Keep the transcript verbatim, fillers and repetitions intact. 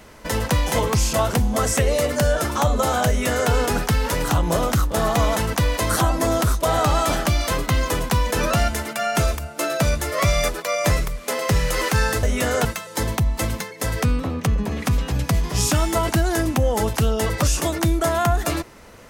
Ошағыма сені алайын, қамықпа, қамықпа. Жанардың оты ұшқында